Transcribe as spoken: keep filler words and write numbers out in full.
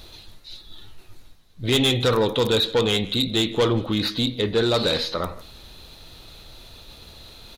Viene interrotto da esponenti dei qualunquisti e della destra.